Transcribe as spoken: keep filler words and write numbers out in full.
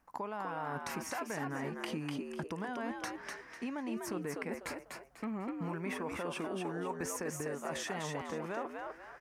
כל התפיסה בעיניי, כי את אומרת, אם אני צודקת, מול מישהו אחר שהוא לא בסדר, אשם, whatever,